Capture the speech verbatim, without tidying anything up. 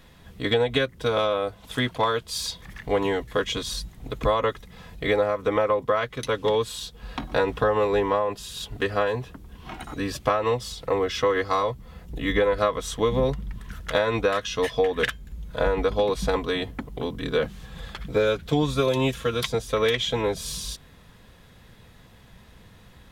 You're gonna get uh, three parts when you purchase the product. You're gonna have the metal bracket that goes and permanently mounts behind these panels, and we'll show you how. You're gonna have a swivel and the actual holder, and the whole assembly will be there. The tools that we need for this installation is